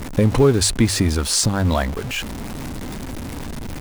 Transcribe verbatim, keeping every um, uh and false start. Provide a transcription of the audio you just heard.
They employed a species of sign language.